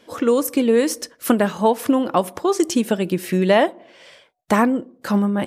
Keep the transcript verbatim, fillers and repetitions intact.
losgelöst von der Hoffnung auf positivere Gefühle, dann kommen wir